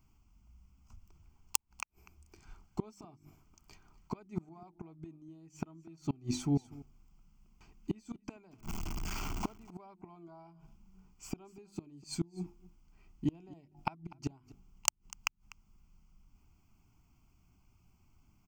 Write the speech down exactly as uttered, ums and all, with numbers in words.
Kosa Côte d'Ivoire club beniye srambe soni suo. Isu tele Côte d'Ivoire club nga srambe soni su yele Abidjan.